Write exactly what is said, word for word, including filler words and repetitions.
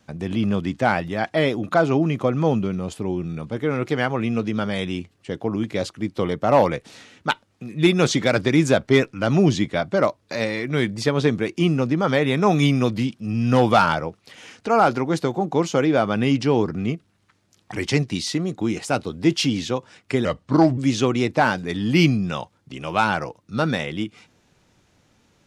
dell'inno d'Italia, è un caso unico al mondo il nostro inno, perché noi lo chiamiamo l'inno di Mameli, cioè colui che ha scritto le parole. Ma l'inno si caratterizza per la musica, però eh, noi diciamo sempre inno di Mameli e non inno di Novaro. Tra l'altro questo concorso arrivava nei giorni recentissimi in cui è stato deciso che la provvisorietà dell'inno di Novaro Mameli